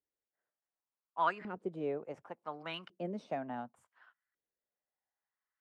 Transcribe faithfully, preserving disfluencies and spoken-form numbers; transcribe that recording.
All you have to do is click the link in the show notes.